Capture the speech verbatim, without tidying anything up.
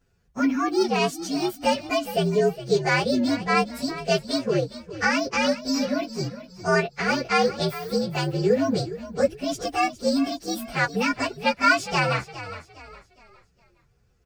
उन्होंने राष्ट्रीय स्तर पर सहयोग के बारे में बातचीत करते हुए आई आई टी रुड़की और आई आई एस सी बेंगलुरु में उत्कृष्टता केंद्र की स्थापना पर प्रकाश डाला।